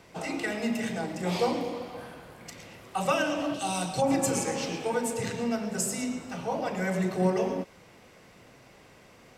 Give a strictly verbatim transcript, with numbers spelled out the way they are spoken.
כי אני תכננתי אותו, אבל הקובץ הזה, שהוא קובץ תכנון הנדסי טהור, אני אוהב לקרוא לו,